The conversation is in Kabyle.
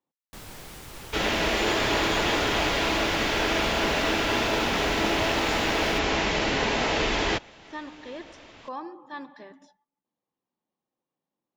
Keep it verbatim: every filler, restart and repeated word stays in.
Taneqqiṭ, com taneqqiṭ.